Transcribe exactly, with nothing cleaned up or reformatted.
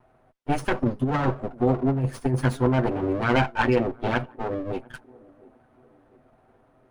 Esta cultura ocupó una extensa zona denominada área nuclear Olmeca.